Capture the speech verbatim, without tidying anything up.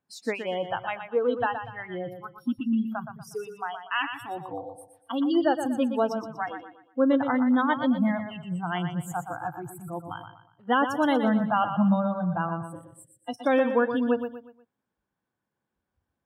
frustrated that my really bad periods were keeping me from pursuing my actual goals, I knew that something wasn't right. Women are not inherently designed to suffer every single month. That's when I learned about hormonal imbalances. I started working with